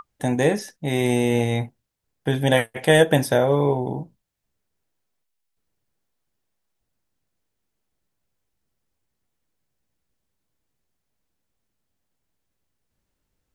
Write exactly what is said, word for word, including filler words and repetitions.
¿Entendés? Eh, pues mira que había pensado,